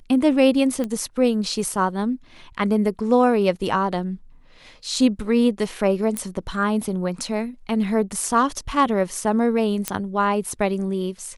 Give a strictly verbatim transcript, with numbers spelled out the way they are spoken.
In the radiance of the spring she saw them, and in the glory of the autumn. She breathed the fragrance of the pines in winter, and heard the soft patter of summer rains on wide-spreading leaves.